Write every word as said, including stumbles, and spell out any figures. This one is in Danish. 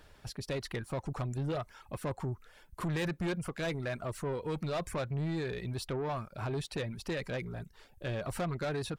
statsgæld for at kunne komme videre, og for at kunne, kunne lette byrden for Grækenland, og få åbnet op for, at nye investorer har lyst til at investere i Grækenland. Og før man gør det, så